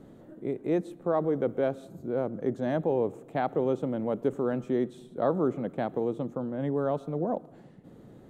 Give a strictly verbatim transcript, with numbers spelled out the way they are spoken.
it's probably the best um, example of capitalism and what differentiates our version of capitalism from anywhere else in the world.